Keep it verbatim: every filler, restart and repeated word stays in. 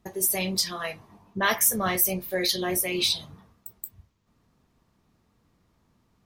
at the same time, maximizing fertilization.